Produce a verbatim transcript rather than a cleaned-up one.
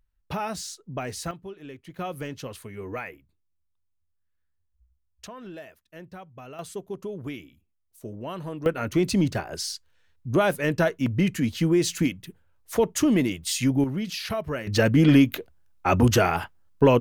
Pass by Sample Electrical Ventures for your ride. Turn left, enter Bala Sokoto Way for one hundred twenty meters. Drive enter Ibitu Ikiwe Street. For two minutes, you go reach ShopRite Jabi Lake, Abuja. Plot